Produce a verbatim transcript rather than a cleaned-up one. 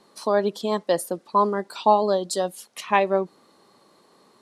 Florida campus of Palmer College of Chiropractic.